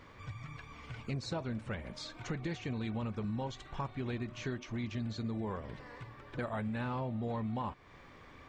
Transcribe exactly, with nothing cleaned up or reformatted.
In southern France, traditionally one of the most populated church regions in the world, there are now more mosques